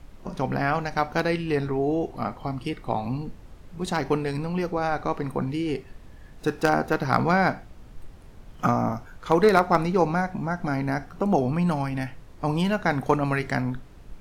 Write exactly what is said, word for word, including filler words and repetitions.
พอจบแล้วนะครับก็ได้เรียนรู้ความคิดของผู้ชายคนหนึ่งต้องเรียกว่าก็เป็นคนที่จะจะจะถามว่าเขาได้รับความนิยมมากมากมายนะต้องบอกว่าไม่น้อยนะเอางี้แล้วกันคนอเมริกัน